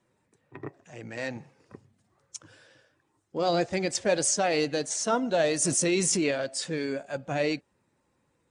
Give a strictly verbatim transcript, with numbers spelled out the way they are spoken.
Amen. Well, I think it's fair to say that some days it's easier to obey